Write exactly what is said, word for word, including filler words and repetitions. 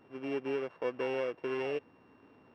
It'll be a beautiful day out today.